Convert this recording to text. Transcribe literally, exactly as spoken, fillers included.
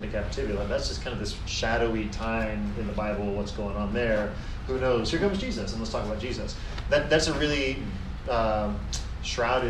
The captivity, like that's just kind of this shadowy time in the Bible. What's going on there? Who knows? Here comes Jesus, and let's talk about Jesus. That that's a really uh, shrouded